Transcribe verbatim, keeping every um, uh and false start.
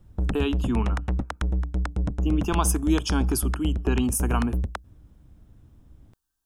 e iTunes. Ti invitiamo a seguirci anche su Twitter, Instagram e